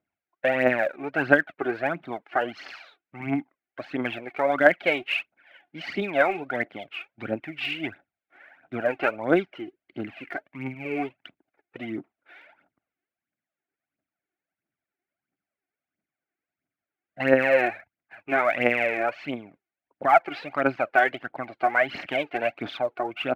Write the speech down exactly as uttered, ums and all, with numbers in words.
É, no deserto, por exemplo, faz. hum, Você imagina que é um lugar quente. E sim, é um lugar quente durante o dia. Durante a noite, ele fica muito frio. É, não, é assim, quatro, cinco horas da tarde, que é quando tá mais quente, né? Que o sol tá o dia